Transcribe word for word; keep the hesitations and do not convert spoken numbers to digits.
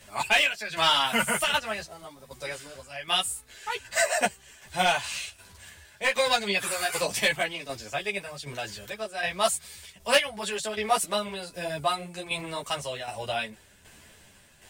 はい、よろしくお願いします。さあ、始まりました。南部のポッドキャストでございます。はい。はぁ、えー、この番組やってくださいことをテーマに、とんちで最低限楽しむラジオでございます。お題を募集しております。番組、えー、番組の感想やお題、